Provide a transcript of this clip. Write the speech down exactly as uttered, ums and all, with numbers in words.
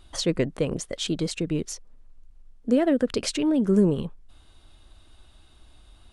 are good things that she distributes. The other looked extremely gloomy.